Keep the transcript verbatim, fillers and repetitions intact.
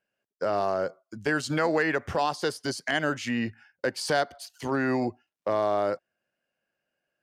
uh, there's no way to process this energy except through uh,